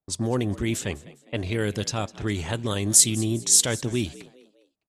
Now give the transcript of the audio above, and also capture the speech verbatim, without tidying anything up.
Morning briefing, and here are the top three headlines you need to start the week.